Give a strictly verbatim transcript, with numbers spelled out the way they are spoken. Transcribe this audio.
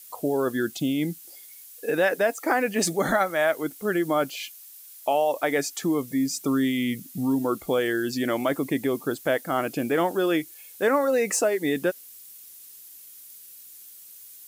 core of your team. That that's kind of just where I'm at with pretty much all, I guess, two of these three rumored players. You know, Michael Kidd-Gilchrist, Pat Connaughton. They don't really, they don't really excite me. It does.